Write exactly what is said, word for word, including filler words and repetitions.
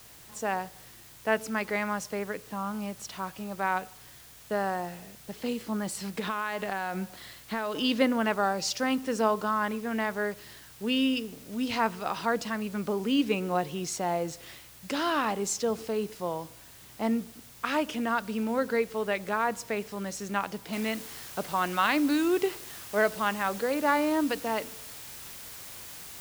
That's, uh, that's my grandma's favorite song. It's talking about the, the faithfulness of God, um, how even whenever our strength is all gone, even whenever we, we have a hard time even believing what he says, God is still faithful. And I cannot be more grateful that God's faithfulness is not dependent upon my mood or upon how great I am, but that